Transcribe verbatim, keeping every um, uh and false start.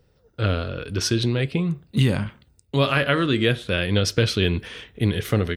uh, decision making. Yeah. Well, I, I really get that, you know, especially in, in, in front of a